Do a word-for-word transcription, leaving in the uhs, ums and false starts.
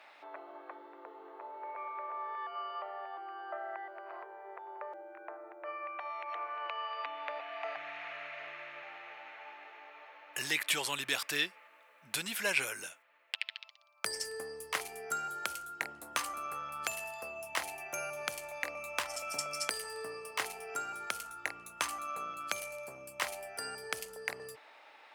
Lectures en liberté, Denis Flageol.